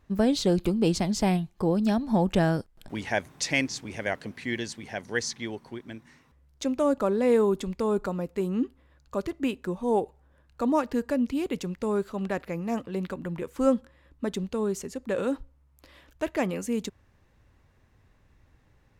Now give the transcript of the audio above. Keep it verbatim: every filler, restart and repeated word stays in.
với sự chuẩn bị sẵn sàng của nhóm hỗ trợ. We have tents, we have our computers, we have rescue equipment. Chúng tôi có lều, chúng tôi có máy tính, có thiết bị cứu hộ, có mọi thứ cần thiết để chúng tôi không đặt gánh nặng lên cộng đồng địa phương mà chúng tôi sẽ giúp đỡ. Tất cả những gì chúng